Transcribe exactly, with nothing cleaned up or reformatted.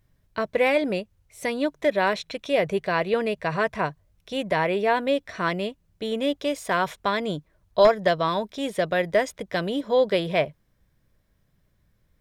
अप्रैल में, संयुक्त राष्ट्र के अधिकारियों ने कहा था, कि दारेया में खाने, पीने के साफ़ पानी, और दवाओं की ज़बरदस्त कमी हो गई है.